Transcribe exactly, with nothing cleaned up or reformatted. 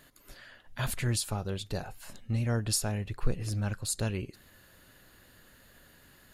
After his father's death, Nadar decided to quit his medical studies.